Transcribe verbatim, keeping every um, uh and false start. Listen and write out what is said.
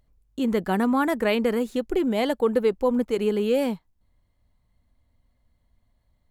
இந்த கனமான கிரைண்டர எப்படி மேல கொண்டு வெப்போம்னு தெரியலயே.